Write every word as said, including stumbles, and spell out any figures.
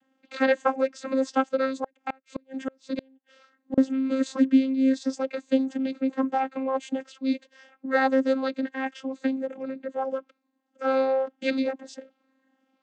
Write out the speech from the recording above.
I felt like some of the stuff that I was like actually interested in was mostly being used as like a thing to make me come back and watch next week, rather than like an actual thing that I want to develop uh, in the episode.